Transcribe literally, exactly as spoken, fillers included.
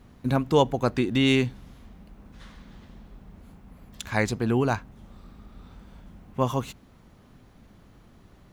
ทำตัวปกติดีใครจะไปรู้ล่ะว่าเขา